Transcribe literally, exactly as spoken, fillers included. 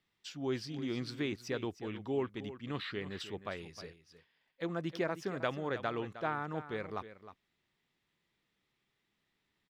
suo esilio in Svezia dopo il golpe di Pinochet nel suo paese. È una dichiarazione d'amore da lontano per la